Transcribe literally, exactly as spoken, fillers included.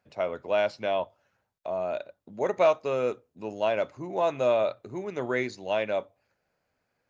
Tyler Glasnow. Uh, what about the the lineup? Who on the who in the Rays lineup